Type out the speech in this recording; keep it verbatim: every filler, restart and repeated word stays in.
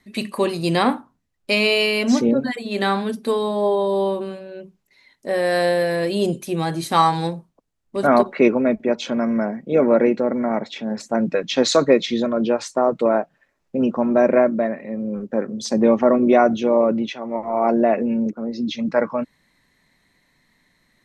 piccolina e molto Sì. carina, molto mm, eh, intima, diciamo. Ah, Molto... ok, come piacciono a me. Io vorrei tornarci, onestamente. Cioè, so che ci sono già stato e quindi converrebbe, ehm, per- se devo fare un viaggio, diciamo, alle- mm, come si dice,